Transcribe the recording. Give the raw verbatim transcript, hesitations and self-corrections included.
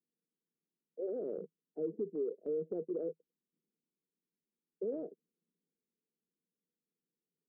É, aí tipo, é, satura... é,